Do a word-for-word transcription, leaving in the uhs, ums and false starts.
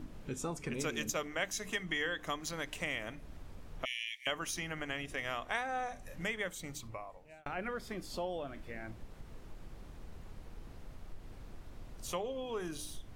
It sounds Canadian. It's a, it's a Mexican beer. It comes in a can. I've never seen them in anything else. Uh, maybe I've seen some bottles. Yeah, I've never seen Sol in a can. Sol is